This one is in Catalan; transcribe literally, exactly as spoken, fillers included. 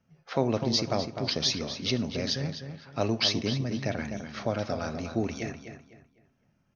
Fou la principal possessió genovesa a l'occident mediterrani, fora de la Ligúria.